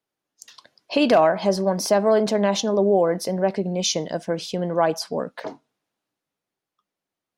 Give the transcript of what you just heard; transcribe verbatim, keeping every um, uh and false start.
Haidar has won several international awards in recognition of her human rights work.